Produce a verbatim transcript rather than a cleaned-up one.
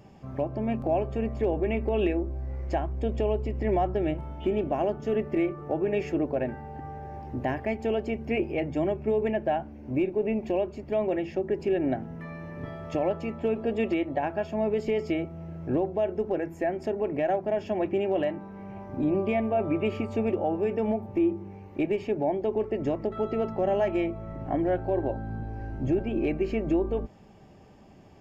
প্রথমে কল চরিত্রে অভিনয় করলেও চাচ্চু চলচ্চিত্রের মাধ্যমে তিনি বালক চরিত্রে অভিনয় শুরু করেন। ঢাকাই চলচ্চিত্রে এর জনপ্রিয় অভিনেতা দীর্ঘদিন চলচ্চিত্র অঙ্গনে সক্রিয় ছিলেন না। চলচ্চিত্র ঐক্য জোটে ঢাকা সমাবেশে এসে রোববার দুপুরে সেন্সর বোর্ড ঘেরাও করার সময় তিনি বলেন, ইন্ডিয়ান বা বিদেশি ছবির অবৈধ মুক্তি এদেশে বন্ধ করতে যত প্রতিবাদ করা লাগে আমরা করব। যদি এদেশের যৌথ